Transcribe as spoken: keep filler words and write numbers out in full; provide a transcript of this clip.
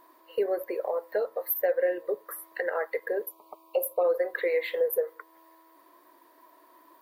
He was the author of several books and articles espousing creationism.